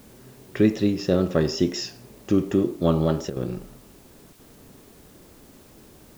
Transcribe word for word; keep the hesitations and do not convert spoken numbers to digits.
three three seven five six two two one one seven